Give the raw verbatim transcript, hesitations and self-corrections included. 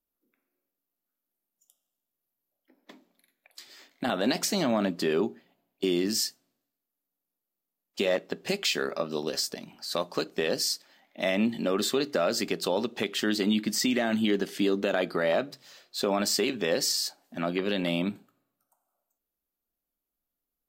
Now, the next thing I want to do is get the picture of the listing. So I'll click this, and notice what it does. It gets all the pictures, and you can see down here the field that I grabbed. So I want to save this, and I'll give it a name.